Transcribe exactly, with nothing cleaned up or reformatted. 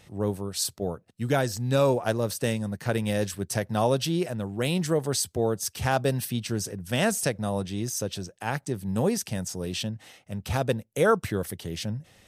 Rover Sport. You guys know I love staying on the cutting edge with technology, and the Range Rover Sport's cabin features advanced technologies such as active noise cancellation and cabin air purification.